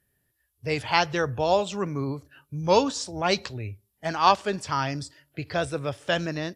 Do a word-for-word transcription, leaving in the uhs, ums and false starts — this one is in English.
They've had their balls removed, most likely and oftentimes because of effeminate